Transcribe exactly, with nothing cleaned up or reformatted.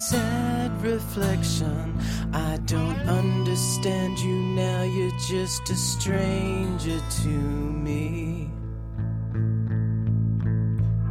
Sad reflection, I don't understand you now, you're just a stranger to me.